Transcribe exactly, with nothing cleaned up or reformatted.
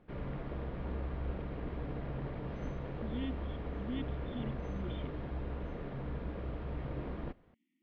Едь, едь сорок восемь.